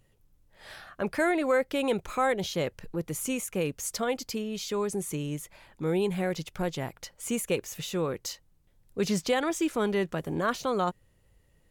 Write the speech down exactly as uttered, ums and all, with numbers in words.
I'm currently working in partnership with the Seascapes Tyne to Tees Shores and Seas Marine Heritage Project, Seascapes for short, which is generously funded by the National Law